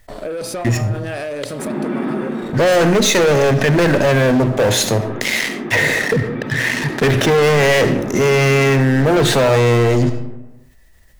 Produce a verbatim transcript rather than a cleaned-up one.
Eh, lo so, eh, sono fatto male. No, invece per me è l'opposto. Perché eh, non lo so, eh,